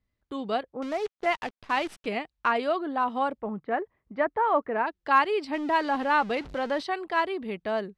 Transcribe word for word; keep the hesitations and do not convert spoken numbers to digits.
अक्टूबर उन्नैस सए अट्ठाइस केँ आयोग लाहौर पहुँचल जतय ओकरा कारी झण्डा लहराबैत प्रदर्शनकारी भेटल।